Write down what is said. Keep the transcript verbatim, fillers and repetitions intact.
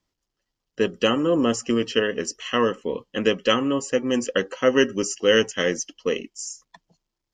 The abdominal musculature is powerful, and the abdominal segments are covered with sclerotized plates.